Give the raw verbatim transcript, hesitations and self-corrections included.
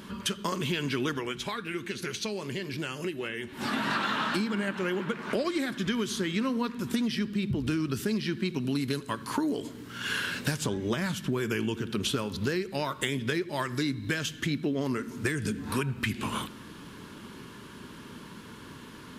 to unhinge a liberal. It's hard to do because they're so unhinged now anyway, even after they won. But all you have to do is say, you know what, the things you people do, the things you people believe in are cruel. That's the last way they look at themselves. They are, they are the best people on earth. They're the good people.